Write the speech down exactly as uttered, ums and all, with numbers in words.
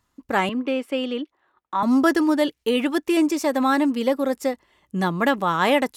Prime day സെയിലിൽ അമ്പത് മുതൽ എഴുപത്തിയഞ്ച് ശതമാനം വില കുറച്ച് നമ്മടെ വായടച്ചു.